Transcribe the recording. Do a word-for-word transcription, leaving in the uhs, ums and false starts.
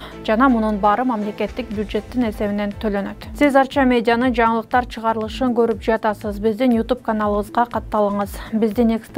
жана мунун баары мамлекеттик бюджеттин эсебинен төлөнөт. Сиз Арча медианын жаңылыктар чыгарылышын көрүп жатасыз. Биздин YouTube каналыбызга катталыңыз. Биздин